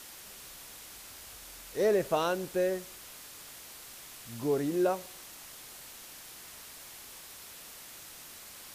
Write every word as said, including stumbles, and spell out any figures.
elefante, gorilla,